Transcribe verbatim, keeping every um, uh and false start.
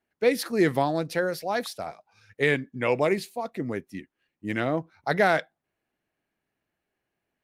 basically a voluntarist lifestyle, and nobody's fucking with you. You know, I got